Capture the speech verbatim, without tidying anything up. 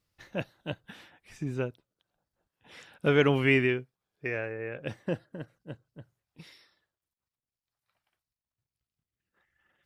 Exato. A ver um vídeo. Yeah, yeah, yeah.